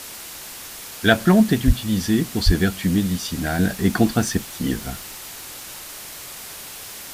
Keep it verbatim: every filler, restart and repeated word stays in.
La plante est utilisée pour ses vertus médicinales et contraceptives.